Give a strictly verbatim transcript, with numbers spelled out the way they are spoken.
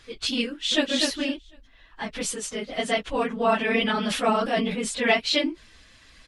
To you, Sugar Sweet? I persisted as I poured water in on the frog under his direction.